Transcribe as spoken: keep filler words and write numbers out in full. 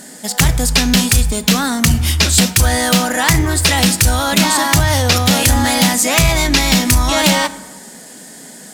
Las cartas que me hiciste tú a mí, no se puede borrar nuestra historia. No se puede borrar. Es que yo me las sé de memoria. Yeah.